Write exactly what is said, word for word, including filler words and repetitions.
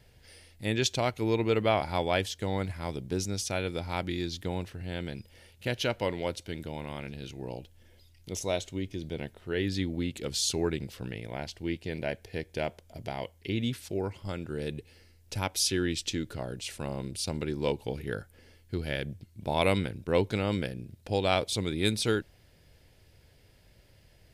and just talk a little bit about how life's going, how the business side of the hobby is going for him, and catch up on what's been going on in his world. This last week has been a crazy week of sorting for me. Last weekend, I picked up about eighty-four hundred Top Series two cards from somebody local here who had bought them and broken them and pulled out some of the insert.